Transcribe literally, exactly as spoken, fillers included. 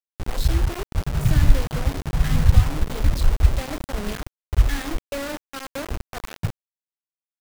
Washington, San Diego, and Palm Beach, California, and there are